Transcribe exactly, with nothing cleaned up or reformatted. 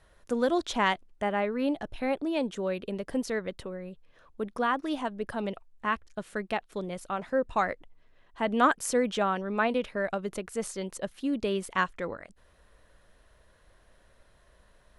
The little chat that Irene apparently enjoyed in the conservatory would gladly have become an act of forgetfulness on her part, had not Sir John reminded her of its existence a few days afterward.